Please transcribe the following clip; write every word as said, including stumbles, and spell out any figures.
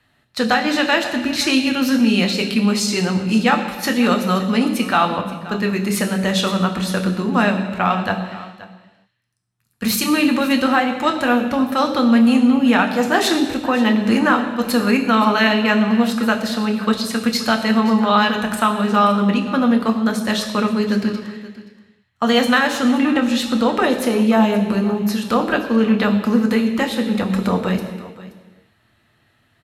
Що далі живеш, то більше її розумієш якимось чином. І я б серйозно, от мені цікаво подивитися на те, що вона про себе думає, правда. При всій моїй любові до Гаррі Поттера, Том Фелтон мені, ну як, я знаю, що він прикольна людина, бо це видно, але я не можу сказати, що мені хочеться почитати його мемуари, так само і з Аланом Рікманом, якого в нас теж скоро видадуть. Але я знаю, що ну, людям вже ж подобається, і я якби, ну це ж добре, коли людям, коли видають те, що людям подобається.